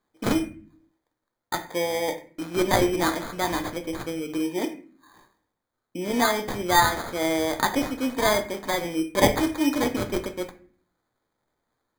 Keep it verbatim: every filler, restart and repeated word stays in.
ak jedna jediná ešida na svete ešte je, že? Neznali si váš, aké si ty zdravé predstavili, prečo konkrétne tieto